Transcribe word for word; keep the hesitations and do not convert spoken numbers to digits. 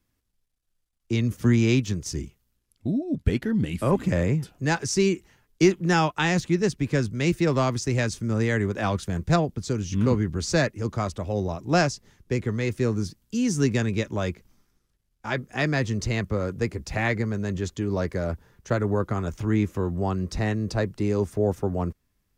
in free agency. Ooh, Baker Mayfield. Okay. Now, see, it, now I ask you this because Mayfield obviously has familiarity with Alex Van Pelt, but so does Jacoby mm. Brissett. He'll cost a whole lot less. Baker Mayfield is easily going to get like, I, I imagine Tampa, they could tag him and then just do like a, try to work on a three for one ten type deal, four for one